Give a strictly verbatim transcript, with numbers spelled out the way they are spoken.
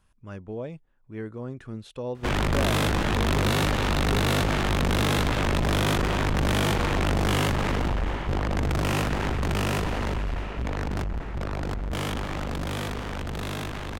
My boy, we are going to install this bed.